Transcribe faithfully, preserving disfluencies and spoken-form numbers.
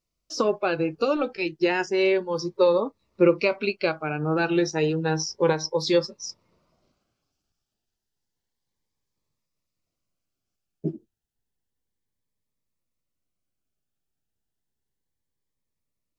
sopa de todo lo que ya hacemos y todo, pero ¿qué aplica para no darles ahí unas horas ociosas?